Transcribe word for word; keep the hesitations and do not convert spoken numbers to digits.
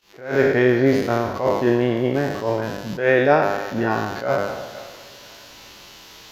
Crede che esistano coppie minime come Bela, Bianca